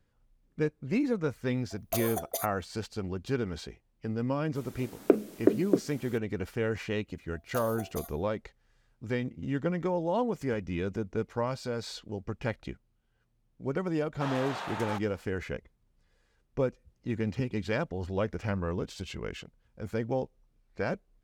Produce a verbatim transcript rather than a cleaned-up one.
That these are the things that give our system legitimacy in the minds of the people. If you think you're going to get a fair shake if you're charged or the like, then you're going to go along with the idea that the process will protect you. Whatever the outcome is, you're going to get a fair shake. But you can take examples like the Tamara Lich situation and think, well, that